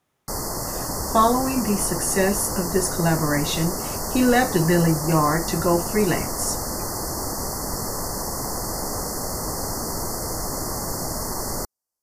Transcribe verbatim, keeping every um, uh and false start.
Following the success of this collaboration, he left Lillie Yard to go freelance.